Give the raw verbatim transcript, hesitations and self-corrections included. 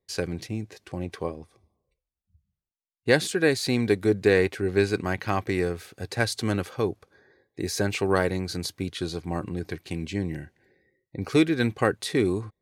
seventeenth, twenty twelve. Yesterday seemed a good day to revisit my copy of A Testament of Hope, the essential writings and speeches of Martin Luther King, Junior Included in Part two